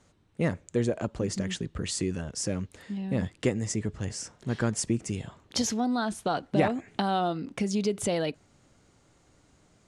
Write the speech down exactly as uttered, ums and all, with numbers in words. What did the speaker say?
yeah, there's a, a place mm-hmm. to actually pursue that. So yeah. yeah, get in the secret place. Let God speak to you. Just one last thought though. Yeah. Um, cause you did say like,